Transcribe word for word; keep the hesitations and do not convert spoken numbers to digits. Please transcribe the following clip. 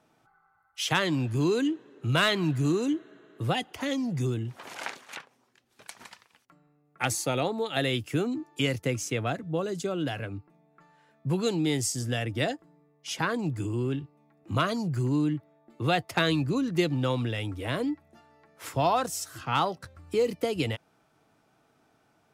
Shangul, Mangul va Tangul. Assalomu alaykum ertaksevar bolajonlarim. Bugun men sizlarga Shangul, Mangul va Tangul deb nomlangan Fors xalq ertagini